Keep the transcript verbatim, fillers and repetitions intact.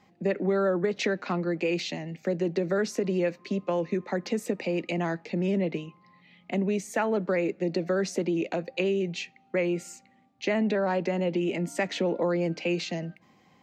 that we're a richer congregation for the diversity of people who participate in our community, and we celebrate the diversity of age, race, gender identity, and sexual orientation.